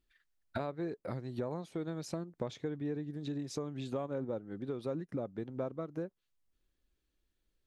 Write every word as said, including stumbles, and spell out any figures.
Abi hani yalan söylemesen başka bir yere gidince de insanın vicdanı el vermiyor. Bir de özellikle abi benim berber de